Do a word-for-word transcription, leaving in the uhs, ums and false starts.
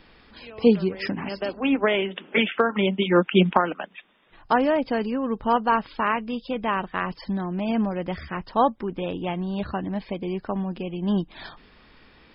پیگیرشون هستیم. آیا اتحادیه اروپا و فردی که در قطعنامه مورد خطاب بوده، یعنی خانم فدریکا موگرینی،